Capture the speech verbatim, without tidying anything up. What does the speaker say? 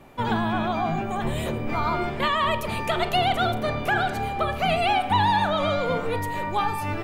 Mom and Dad gotta get off the couch, but hey, no, it was